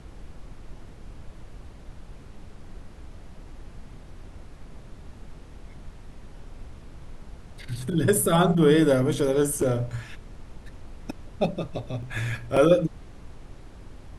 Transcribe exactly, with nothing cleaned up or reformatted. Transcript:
لسه عنده ايه ده يا باشا؟ ده لسه.